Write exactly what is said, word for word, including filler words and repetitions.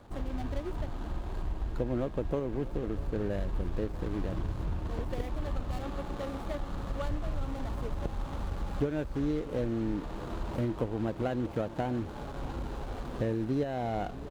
¿Hacerle una entrevista? Como no, con todo gusto se le contesto, digamos. Me gustaría que me contara un poquito de usted, ¿cuándo y dónde nació? Yo nací en, en Cojumatlán, Michoacán, el día